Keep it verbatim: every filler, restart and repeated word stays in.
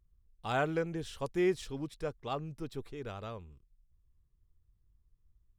আয়ারল্যাণ্ডের সতেজ সবুজটা ক্লান্ত চোখের আরাম।